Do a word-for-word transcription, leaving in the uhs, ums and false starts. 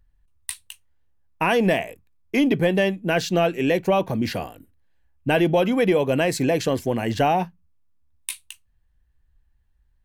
I N E C, Independent National Electoral Commission, na the body wey dey organize elections for Naija.